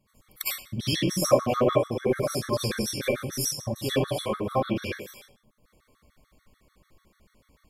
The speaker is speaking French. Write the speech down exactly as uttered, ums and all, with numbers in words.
J'ai ça va avoir pour le faire pour cette séquence en tirant sur le bras de jet.